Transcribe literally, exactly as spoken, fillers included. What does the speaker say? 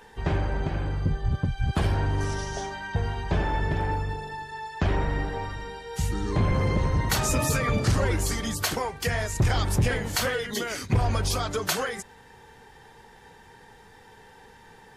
Some say I'm crazy, these punk ass cops can't fade me. Mama tried to raise